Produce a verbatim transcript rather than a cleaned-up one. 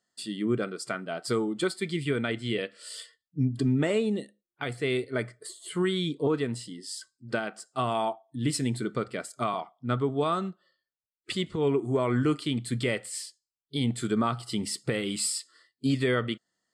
you would understand that. So just to give you an idea, the main, I say, like three audiences that are listening to the podcast are, number one, people who are looking to get into the marketing space, either because